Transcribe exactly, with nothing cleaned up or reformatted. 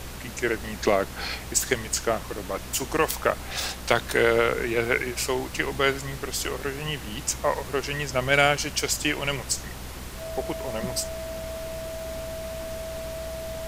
krevní tlak, ischemická choroba, cukrovka, tak je, jsou ti obézní prostě ohrožení víc a ohrožení znamená, že častěji onemocní, pokud onemocní.